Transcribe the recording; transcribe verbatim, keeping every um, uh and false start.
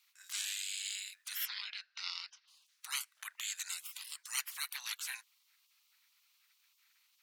they decided that Brett would be the next day. Brett's recollection